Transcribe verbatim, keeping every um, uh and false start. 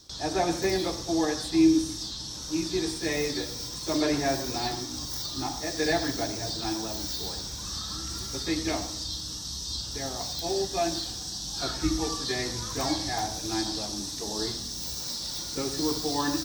As I was saying before, it seems easy to say that somebody has a nine, not, that everybody has a nine eleven story, but they don't. There are a whole bunch of people today who don't have a nine eleven story. Those who were born